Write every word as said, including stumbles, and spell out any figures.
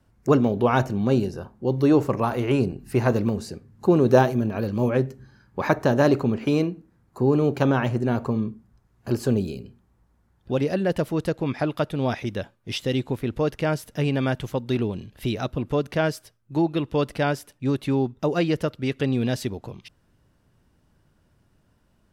والموضوعات المميزة والضيوف الرائعين في هذا الموسم. كونوا دائما على الموعد، وحتى ذلكم الحين كونوا كما عهدناكم ألسنيين. ولئلا تفوتكم حلقة واحدة اشتركوا في البودكاست أينما تفضلون، في أبل بودكاست، جوجل بودكاست، يوتيوب أو أي تطبيق يناسبكم.